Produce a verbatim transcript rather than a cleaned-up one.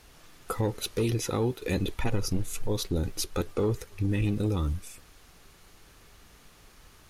Cox bails out and Patterson force lands, but both remain alive.